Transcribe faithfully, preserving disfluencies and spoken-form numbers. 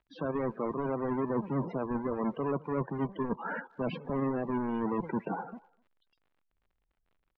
sareak aurrera begira ekintza gehiago antolatuak ditu gaztainari lotuta.